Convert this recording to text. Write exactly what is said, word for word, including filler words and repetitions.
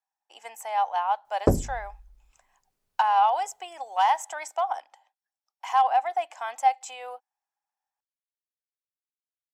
even say out loud, but it's true. Uh, always be last to respond. However they contact you,